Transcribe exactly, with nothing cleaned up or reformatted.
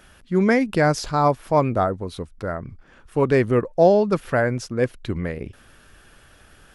You may guess how fond I was of them, for they were all the friends left to me.